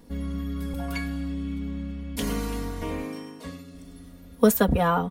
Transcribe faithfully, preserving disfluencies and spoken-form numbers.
What's up, y'all?